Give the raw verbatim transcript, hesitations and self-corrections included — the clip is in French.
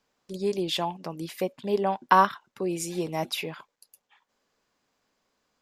lier les gens dans des fêtes mêlant art, poésie et nature.